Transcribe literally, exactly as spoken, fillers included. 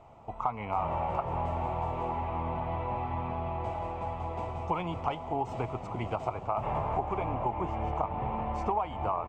影があった。これに対抗すべく作り出された国連極秘機関ストワイダー